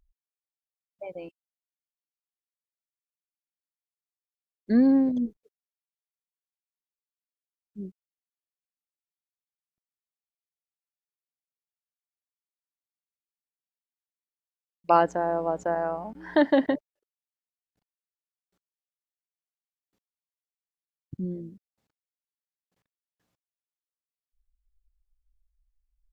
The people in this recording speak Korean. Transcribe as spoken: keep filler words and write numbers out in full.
네네. 음. 음. 맞아요, 맞아요. 음.